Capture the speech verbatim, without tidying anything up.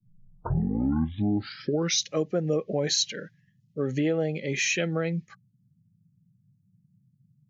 forced open the oyster, revealing a shimmering